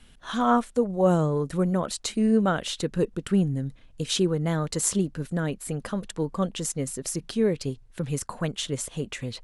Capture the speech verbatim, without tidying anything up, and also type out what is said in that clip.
Half the world were not too much to put between them if she were now to sleep of nights in comfortable consciousness of security from his quenchless hatred.